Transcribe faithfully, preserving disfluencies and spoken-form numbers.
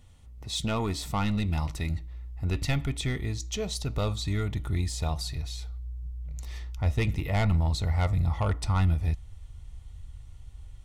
The snow is finally melting, and the temperature is just above zero degrees Celsius. I think the animals are having a hard time of it.